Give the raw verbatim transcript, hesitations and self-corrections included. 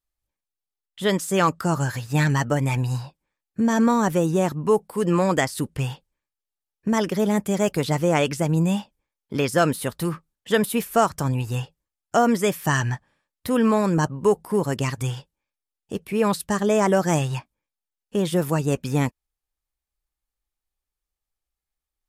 « Je ne sais encore rien, ma bonne amie. Maman avait hier beaucoup de monde à souper. Malgré l'intérêt que j'avais à examiner, les hommes surtout, je me suis fort ennuyée. Hommes et femmes, tout le monde m'a beaucoup regardée. Et puis on se parlait à l'oreille. Et je voyais bien